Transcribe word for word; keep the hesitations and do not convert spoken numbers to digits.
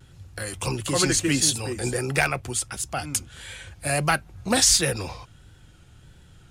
uh, communication, communication space, space. No, and then Ghana Post as part. Mm. Uh, but Mestre no.